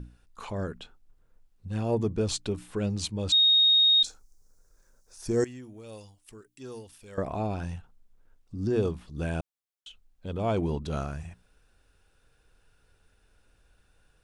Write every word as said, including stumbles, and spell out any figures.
Cart, now the best of friends must. Fare you well, for ill fare I. Live, lads, and I will die.